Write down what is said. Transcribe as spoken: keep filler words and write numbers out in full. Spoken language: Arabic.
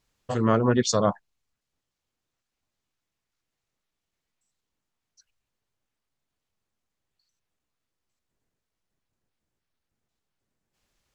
في المعلومة دي بصراحة.